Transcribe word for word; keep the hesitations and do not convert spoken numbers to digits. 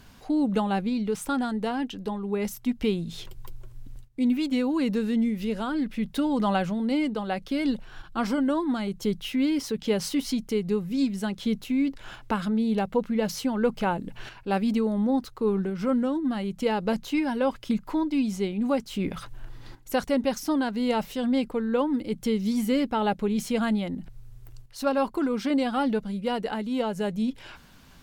trouve dans la ville de Sanandaj, dans l'ouest du pays. Une vidéo est devenue virale plus tôt dans la journée dans laquelle un jeune homme a été tué, ce qui a suscité de vives inquiétudes parmi la population locale. La vidéo montre que le jeune homme a été abattu alors qu'il conduisait une voiture. Certaines personnes avaient affirmé que l'homme était visé par la police iranienne. C'est alors que le général de brigade Ali Azadi